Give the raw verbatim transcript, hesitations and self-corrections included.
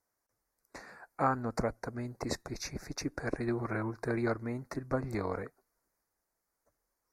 Hanno trattamenti specifici per ridurre ulteriormente il bagliore.